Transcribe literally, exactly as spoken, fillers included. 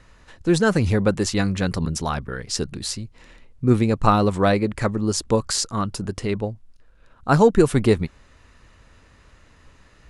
"There's nothing here but this young gentleman's library," said Lucy, moving a pile of ragged, coverless books onto the table. "I hope you'll forgive me."